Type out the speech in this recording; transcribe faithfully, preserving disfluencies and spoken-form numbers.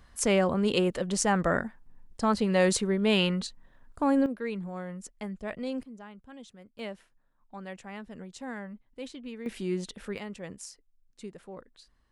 sail on the eighth of December, taunting those who remained, calling them greenhorns, and threatening condign punishment if, on their triumphant return, they should be refused free entrance to the fort.